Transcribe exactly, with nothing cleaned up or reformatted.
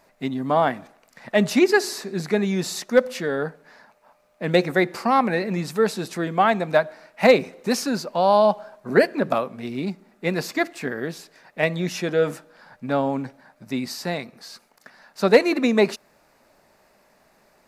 in your mind. And Jesus is going to use Scripture and make it very prominent in these verses to remind them that, hey, this is all written about me in the Scriptures, and you should have known these things. So they need to be make